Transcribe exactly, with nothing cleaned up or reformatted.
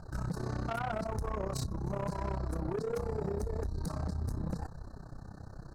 I was along the way.